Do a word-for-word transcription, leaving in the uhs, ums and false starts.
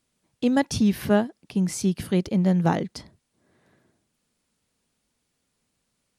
Immer tiefer ging Siegfried in den Wald.